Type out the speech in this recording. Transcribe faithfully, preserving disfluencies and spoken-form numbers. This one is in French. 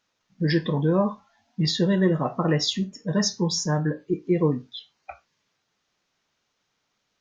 Le jetant dehors, il se révélera par la suite responsable et héroïque.